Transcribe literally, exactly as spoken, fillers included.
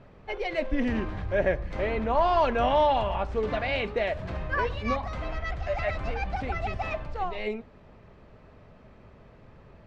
E D L T! Eh, eh, no, no, assolutamente! No, eh, no. Perché eh, eh, sì, sì, sì, sì.